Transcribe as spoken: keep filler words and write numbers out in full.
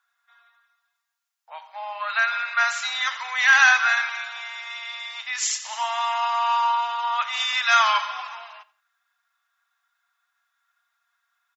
وقال المسيح يا بني إسرائيل اعبدوا